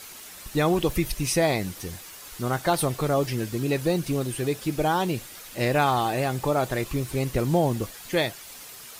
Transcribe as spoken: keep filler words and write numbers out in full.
Abbiamo avuto fifty Cent, non a caso ancora oggi nel duemilaventi uno dei suoi vecchi brani era, è ancora tra i più influenti al mondo. Cioè